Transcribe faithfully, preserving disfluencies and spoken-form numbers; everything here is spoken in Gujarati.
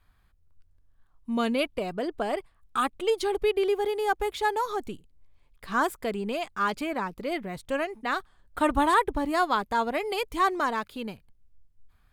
મને ટેબલ પર આટલી ઝડપી ડિલિવરીની અપેક્ષા નહોતી, ખાસ કરીને આજે રાત્રે રેસ્ટોરન્ટના ખળભળાટભર્યા વાતાવરણને ધ્યાનમાં રાખીને.